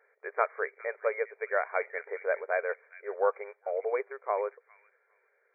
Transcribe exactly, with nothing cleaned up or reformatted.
It's not free, and so you have to figure out how you're going to pay for that with either you're working all the way through college,